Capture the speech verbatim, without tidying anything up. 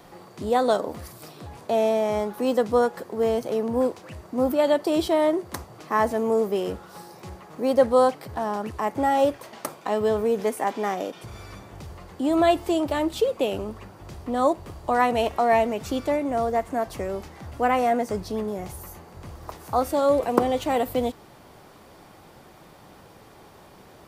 Yellow. And read a book with a mo movie adaptation, has a movie. Read a book um, at night, I will read this at night. You might think I'm cheating. Nope. Or I'm a, or I'm a cheater. No, that's not true. What I am is a genius. Also, I'm going to try to finish